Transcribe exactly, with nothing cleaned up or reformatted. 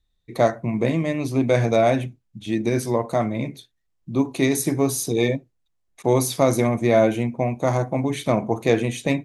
ficar com bem menos liberdade de deslocamento do que se você fosse fazer uma viagem com carro a combustão, porque a gente tem